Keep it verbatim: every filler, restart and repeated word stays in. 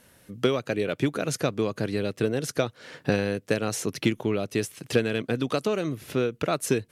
Była kariera piłkarska, była kariera trenerska. Teraz od kilku lat jest trenerem, edukatorem w pracy